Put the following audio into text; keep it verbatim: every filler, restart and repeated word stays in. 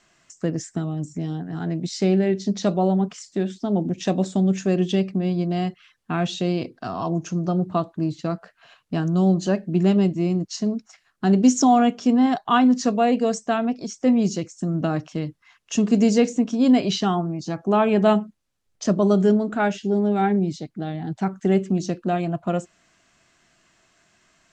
İster istemez yani. Hani bir şeyler için çabalamak istiyorsun ama bu çaba sonuç verecek mi? Yine her şey avucunda mı patlayacak? Yani ne olacak bilemediğin için hani bir sonrakine aynı çabayı göstermek istemeyeceksin belki. Çünkü diyeceksin ki yine işe almayacaklar ya da çabaladığımın karşılığını vermeyecekler yani takdir etmeyecekler ya da parası